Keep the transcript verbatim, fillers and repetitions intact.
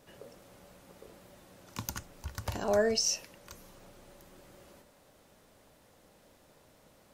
Powers.